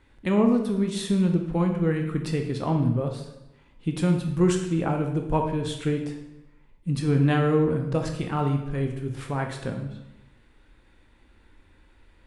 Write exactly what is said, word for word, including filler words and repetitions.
In order to reach sooner the point where he could take his omnibus, he turned brusquely out of the popular street into a narrow and dusky alley paved with flagstones.